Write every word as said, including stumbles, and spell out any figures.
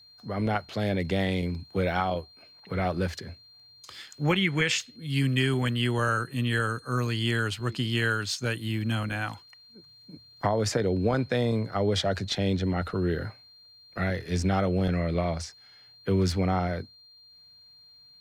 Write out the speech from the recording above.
I'm not playing a game without without lifting. What do you wish you knew when you were in your early years, rookie years, that you know now? I always say the one thing I wish I could change in my career, right, is not a win or a loss. It was when I